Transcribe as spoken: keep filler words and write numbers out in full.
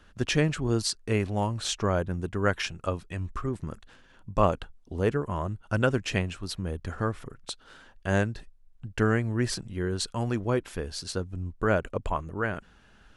The change was a long stride in the direction of improvement, but later on another change was made to Herefords, and during recent years only white faces have been bred upon the ranch.